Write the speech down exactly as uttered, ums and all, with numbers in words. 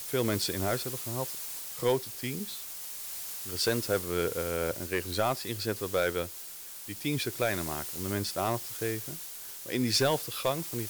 veel mensen in huis hebben gehad. Grote teams. Recent hebben we uh, een reorganisatie ingezet waarbij we die teams er kleiner maken om de mensen de aandacht te geven. Maar in diezelfde gang van die